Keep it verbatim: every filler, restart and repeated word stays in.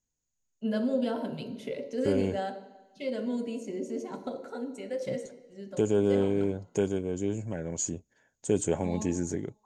你的目标很明确，就是你对的去的目的其实是想要逛街，但确实是东对对对西最好买。对对对对，就是去买东西，最主要目的是这哦，个。